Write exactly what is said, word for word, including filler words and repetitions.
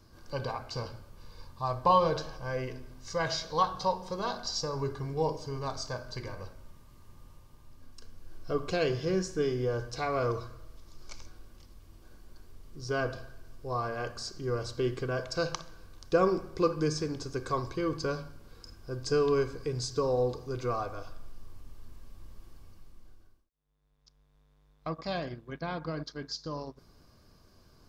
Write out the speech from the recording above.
adapter. I borrowed a fresh laptop for that, so we can walk through that step together. Okay, here's the uh, Taro Z Y X U S B connector. Don't plug this into the computer until we've installed the driver. Okay, we're now going to install